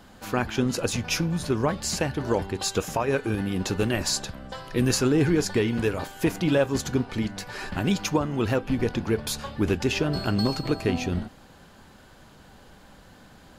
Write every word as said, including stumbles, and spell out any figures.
fractions as you choose the right set of rockets to fire Ernie into the nest. In this hilarious game there are fifty levels to complete, and each one will help you get to grips with addition and multiplication.